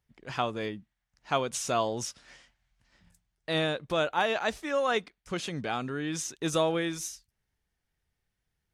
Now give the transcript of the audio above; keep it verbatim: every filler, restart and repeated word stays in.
how they how it sells. And but I I feel like pushing boundaries is always